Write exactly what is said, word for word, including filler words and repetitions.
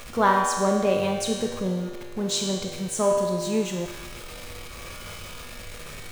Glass one day answered the queen when she went to consult it as usual.